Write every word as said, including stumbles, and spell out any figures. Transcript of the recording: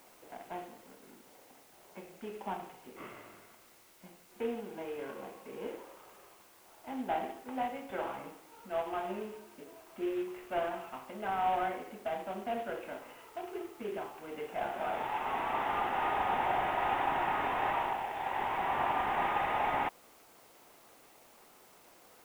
a, a big quantity, a thin layer like this, and then let it dry. Normally it takes uh, half an hour, it depends on temperature, and we speed up with the hair dryer.